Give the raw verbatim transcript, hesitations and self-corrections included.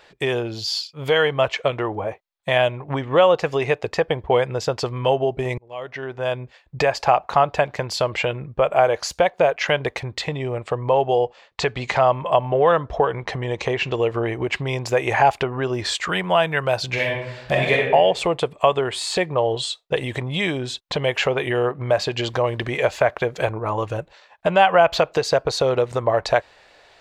is very much underway. And we've relatively hit the tipping point in the sense of mobile being larger than desktop content consumption, but I'd expect that trend to continue and for mobile to become a more important communication delivery, which means that you have to really streamline your messaging and you get all sorts of other signals that you can use to make sure that your message is going to be effective and relevant. And that wraps up this episode of the MarTech.